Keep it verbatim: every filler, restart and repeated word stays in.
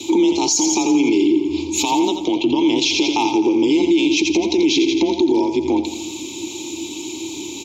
Documentação para o e-mail fauna ponto domestica arroba meioambiente ponto m g ponto gov ponto br